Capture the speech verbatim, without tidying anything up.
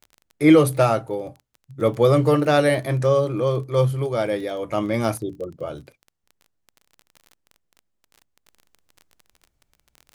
Y los tacos, ¿lo puedo encontrar en, en todos los, los lugares ya o también así por parte?